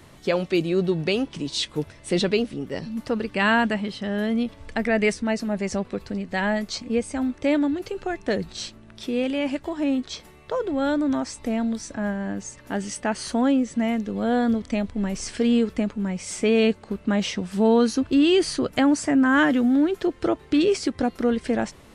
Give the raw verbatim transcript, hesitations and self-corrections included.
que é um período bem crítico. Seja bem-vinda. Muito obrigada, Rejane. Agradeço mais uma vez a oportunidade. E esse é um tema muito importante, que ele é recorrente. Todo ano nós temos as, as estações, né, do ano, o tempo mais frio, o tempo mais seco, mais chuvoso. E isso é um cenário muito propício para a proliferação